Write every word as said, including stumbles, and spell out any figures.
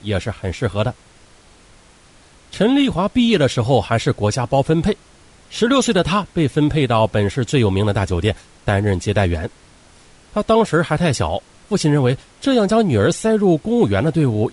也是很适合的。陈丽华毕业的时候还是国家包分配，十六岁的她被分配到本市最有名的大酒店担任接待员。她当时还太小，父亲认为这样将女儿塞入公务员的队伍